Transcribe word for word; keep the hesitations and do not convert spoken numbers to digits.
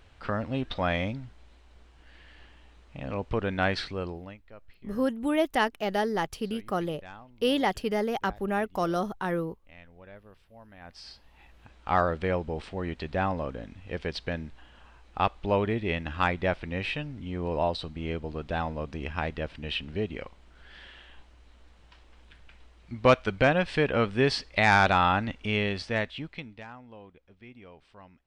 currently playing. And it'll put a nice little link up here. ভূতবোৰে তাক এডাল লাঠি দি ক'লে, এই লাঠিডালে আপোনাৰ কলহ আৰু and whatever formats are available for you to download in. If it's been uploaded in high definition, you will also be able to download the high definition video. But the benefit of this add-on is that you can download a video from